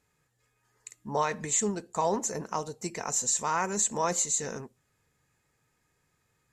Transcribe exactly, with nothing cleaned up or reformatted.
Mei bysûnder kant en autentike assesoires meitsje se in